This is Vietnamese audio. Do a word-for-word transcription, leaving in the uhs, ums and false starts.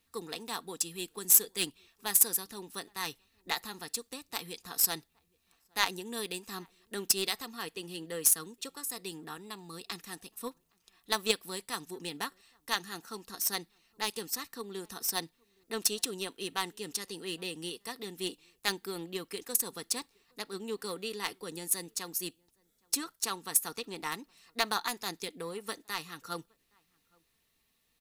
cùng lãnh đạo Bộ Chỉ huy Quân sự tỉnh và Sở Giao thông Vận tải đã thăm và chúc Tết tại huyện Thọ Xuân. Tại những nơi đến thăm, đồng chí đã thăm hỏi tình hình đời sống, chúc các gia đình đón năm mới an khang thịnh phúc. Làm việc với Cảng vụ miền Bắc, Cảng hàng không Thọ Xuân, Đài kiểm soát không lưu Thọ Xuân, đồng chí chủ nhiệm Ủy ban Kiểm tra Tỉnh ủy đề nghị các đơn vị tăng cường điều kiện cơ sở vật chất, đáp ứng nhu cầu đi lại của nhân dân trong dịp trước, trong và sau Tết Nguyên đán, đảm bảo an toàn tuyệt đối vận tải hàng không.